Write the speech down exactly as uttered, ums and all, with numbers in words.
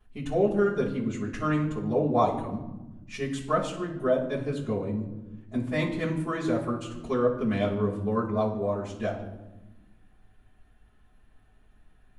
He told her that he was returning to Low Wycombe. She expressed regret at his going and thanked him for his efforts to clear up the matter of Lord Loudwater's death.